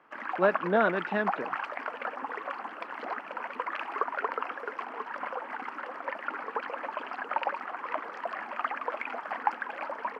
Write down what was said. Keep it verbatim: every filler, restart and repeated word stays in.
Let none attempt it.